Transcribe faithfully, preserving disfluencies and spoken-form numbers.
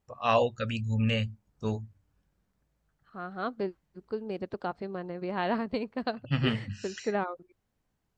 तो आओ कभी घूमने। तो हाँ हाँ बिल्कुल, मेरे तो काफी मन है बिहार आने का। बिल्कुल आऊंगी।